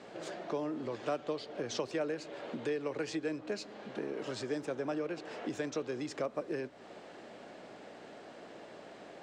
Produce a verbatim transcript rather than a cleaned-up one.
con los datos eh, sociales de los residentes, de residencias de mayores y centros de discapacidad. Eh,